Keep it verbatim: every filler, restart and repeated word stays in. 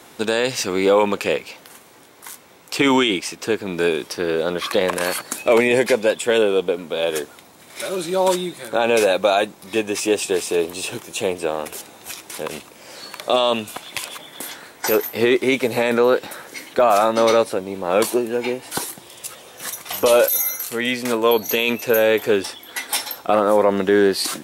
today, so we owe him a cake. Two weeks it took him to, to understand that. Oh, we need to hook up that trailer a little bit better. That was all you can. I know that, but I did this yesterday, so just hook the chains on. And, um, he, he can handle it. God, I don't know what else I need. My Oakleys, I guess. But we're using the little ding today because I don't know what I'm going to do this